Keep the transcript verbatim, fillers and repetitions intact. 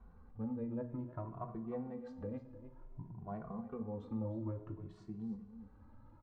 When they let me come up again next day, my uncle was nowhere to be seen.